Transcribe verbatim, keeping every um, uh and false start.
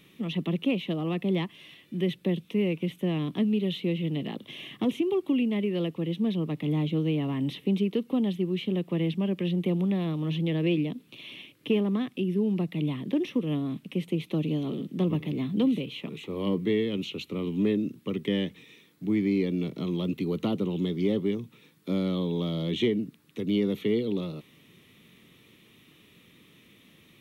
no sé per què, això del bacallà desperta aquesta admiració general. El símbol culinari de la Quaresma és el bacallà, ja ho deia abans. Fins i tot quan es dibuixa la Quaresma representem una, una senyora vella que a la mà hi du un bacallà. D'on surt aquesta història del, del bacallà? D'on ve això? Això ve ancestralment perquè, vull dir, en, en l'antiguitat, en el medieval, eh, la gent tenia de fer la...